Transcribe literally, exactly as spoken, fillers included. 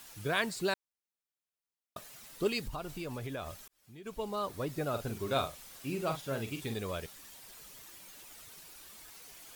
Grand slam తొలి భారతీయ మహిళ నిరుపమ వైద్యనాథన్ కూడా ఈ రాష్ట్రానికి చెందినవారే.